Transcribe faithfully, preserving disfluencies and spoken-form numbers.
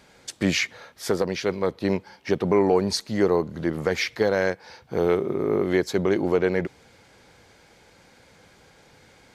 Spíš se zamýšlet nad tím, že to byl loňský rok, kdy veškeré věci byly uvedeny